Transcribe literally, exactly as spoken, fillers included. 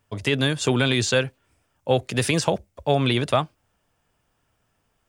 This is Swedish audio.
Och tid nu, solen lyser och det finns hopp om livet, va?